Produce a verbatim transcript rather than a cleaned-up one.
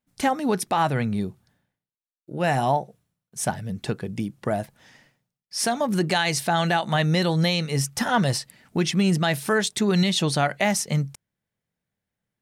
Tell me what's bothering you." "Well," Simon took a deep breath, "some of the guys found out my middle name is Thomas, which means my first two initials are S and T."